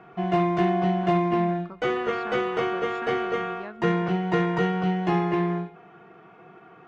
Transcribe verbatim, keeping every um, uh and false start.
Какая самая большая и неявная